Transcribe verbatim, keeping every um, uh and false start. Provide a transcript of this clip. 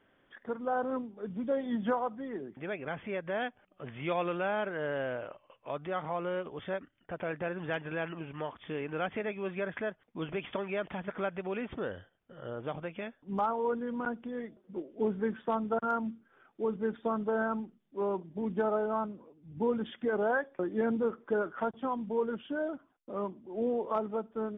fikrlarim juda ijodiy. Demak, Rossiyada ziyolilar, oddiy aholi o'sha totalitarizm zanjirlarini uzmoqchi. Endi Rossiyadagi o'zgarishlar O'zbekistonga ham ta'sir qiladi deb o'ylaysizmi, Zohid aka? Men o'ylaymanki, O'zbekistonda ham O'zbekistonda ham bu jarayon bo'lishi kerak. Endi qachon bo'lishi u albatta